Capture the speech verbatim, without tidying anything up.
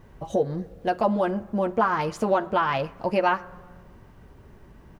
ผมแล้วก็ม้วนม้วนปลายสวอนปลายโอเคปะ